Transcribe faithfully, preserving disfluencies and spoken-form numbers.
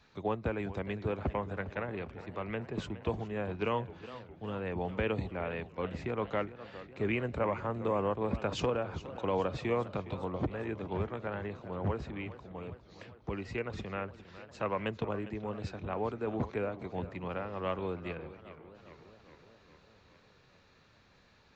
que cuenta el Ayuntamiento de Las Palmas de Gran Canaria, principalmente sus dos unidades de dron, una de bomberos y la de policía local, que vienen trabajando a lo largo de estas horas en colaboración tanto con los medios del Gobierno de Canarias como de la Guardia Civil, como de Policía Nacional, Salvamento Marítimo, en esas labores de búsqueda que continuarán a lo largo del día de hoy.